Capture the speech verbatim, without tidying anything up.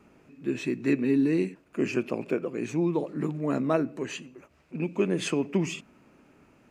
de ces démêlés que je tentais de résoudre le moins mal possible. Nous connaissons tous